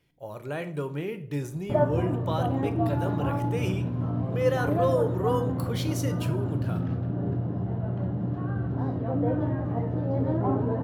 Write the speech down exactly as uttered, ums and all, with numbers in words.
Orlando में Disney world park में कदम रखते ही मेरा रोम रोम खुशी से झूम उठा।